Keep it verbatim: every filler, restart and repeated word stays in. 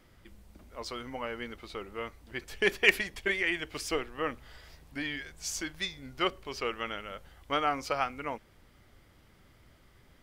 Alltså hur många är vi inne på servern? Det är vi tre inne på servern. Det är ju svindött på servern är det. Men annars så händer något.